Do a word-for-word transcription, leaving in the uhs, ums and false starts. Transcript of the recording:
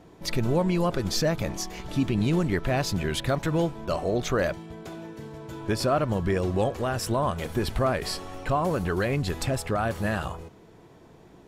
It can warm you up in seconds, keeping you and your passengers comfortable the whole trip. This automobile won't last long at this price. Call and arrange a test drive now.